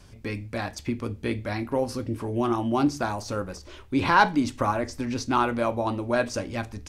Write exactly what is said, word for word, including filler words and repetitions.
big bets, people with big bankrolls looking for one-on-one style service. We have these products, they're just not available on the website. You have to